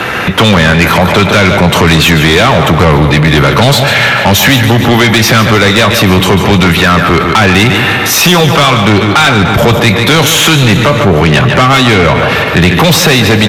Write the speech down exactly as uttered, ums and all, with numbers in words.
et un écran total contre les U V A, en tout cas au début des vacances. Ensuite, vous pouvez baisser un peu la garde si votre peau devient un peu hâlée. Si on parle de halo protecteur, ce n'est pas pour rien. Par ailleurs, les conseils habituels